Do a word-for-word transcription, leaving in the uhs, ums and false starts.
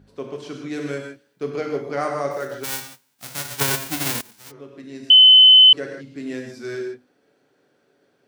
To potrzebujemy dobrego prawa, a także, a także pieniędzy, jak i pieniędzy